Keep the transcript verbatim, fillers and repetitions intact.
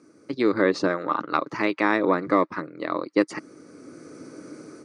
要去上環樓梯街搵個朋友一齊